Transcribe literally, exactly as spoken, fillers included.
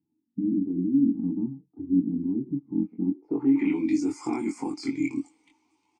Wir überlegen aber, einen erneuten Vorschlag zur Regelung dieser Frage vorzulegen.